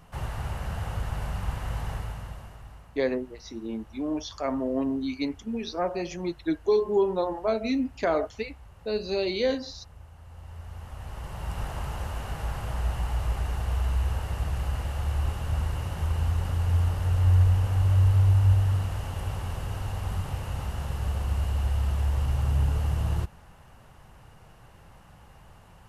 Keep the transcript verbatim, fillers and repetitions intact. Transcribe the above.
Yerra-as ilindi i Useqqamu unnig n tmuzɣa tajmilt deg wayyur n Remḍan deg Lkeṛṭi taẓayant